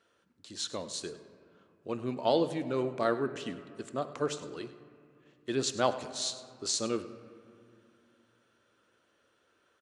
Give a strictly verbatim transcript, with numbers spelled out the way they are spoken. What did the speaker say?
Giscon said, one whom all of you know by repute, if not personally. It is Malchus, the son of